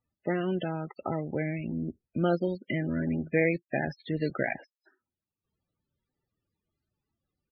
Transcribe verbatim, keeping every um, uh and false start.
Brown dogs are wearing muzzles and running very fast through the grass.